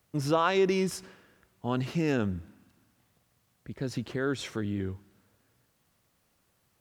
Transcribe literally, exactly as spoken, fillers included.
anxieties on Him because He cares for you.